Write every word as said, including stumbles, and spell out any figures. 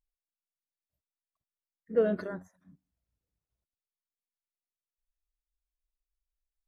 Dove internazionale?